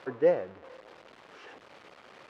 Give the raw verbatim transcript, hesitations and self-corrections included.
are dead.